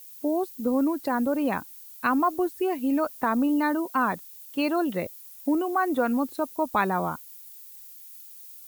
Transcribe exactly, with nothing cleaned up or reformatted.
ᱯᱳᱥ-ᱫᱷᱚᱱᱩ ᱪᱟᱸᱫᱳ ᱨᱮᱭᱟᱜ ᱟᱢᱵᱟᱵᱟᱹᱥᱤᱭᱟᱹ ᱦᱤᱞᱳᱜ ᱛᱟᱢᱤᱞᱱᱟᱲᱩ ᱟᱨ ᱠᱮᱨᱚᱞ ᱨᱮ ᱦᱚᱱᱩᱢᱟᱱ ᱡᱚᱱᱢᱳᱛᱥᱚᱵᱽ ᱠᱚ ᱯᱟᱞᱟᱣᱼᱟ ᱾